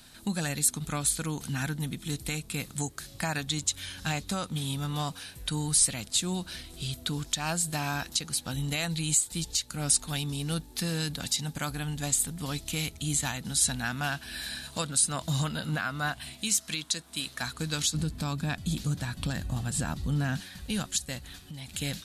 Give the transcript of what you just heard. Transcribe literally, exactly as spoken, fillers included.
u galerijskom prostoru Narodne biblioteke Vuk Karadžić, a eto mi imamo tu sreću i tu čast da će gospodin Dejan Ristić kroz koji minut doći na program dvesta dva i zajedno sa nama, odnosno on nama, ispričati kako je došlo do toga i odakle ova zabuna i uopšte neke